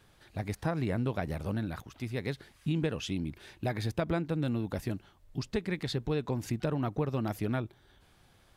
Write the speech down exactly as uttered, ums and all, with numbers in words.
la que está liando Gallardón en la justicia, que es inverosímil, la que se está plantando en educación. ¿Usted cree que se puede concitar un acuerdo nacional